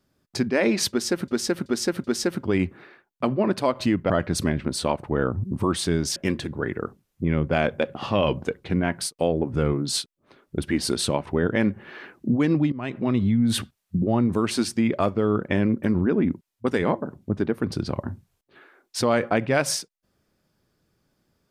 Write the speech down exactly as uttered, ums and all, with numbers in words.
Today, specific, specific, specific, specifically, I want to talk to you about practice management software versus integrator, you know, that, that hub that connects all of those, those pieces of software, and when we might want to use one versus the other, and, and really what they are, what the differences are. So I, I guess